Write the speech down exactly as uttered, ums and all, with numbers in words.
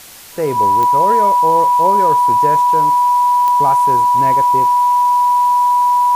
table with all your, all, all your suggestions, pluses, negatives.